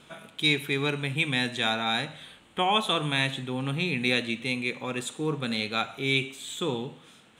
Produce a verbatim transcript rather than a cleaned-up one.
के फेवर में ही मैच जा रहा है। टॉस और मैच दोनों ही इंडिया जीतेंगे और स्कोर बनेगा एक सौ